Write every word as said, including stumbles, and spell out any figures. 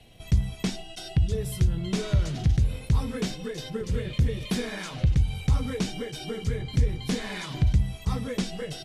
Listen and learn. I rip, rip, rip, rip it down. I rip, rip, rip, rip it down. I rip, rip.